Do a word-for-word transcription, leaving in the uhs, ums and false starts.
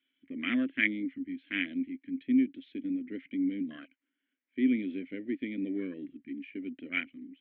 With the mallet hanging from his hand, he continued to sit in the drifting moonlight, feeling as if everything in the world had been shivered to atoms.